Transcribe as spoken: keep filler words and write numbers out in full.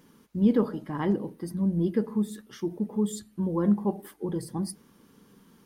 Mir doch egal, ob das nun Negerkuss, Schokokuss, Mohrenkopf oder sonst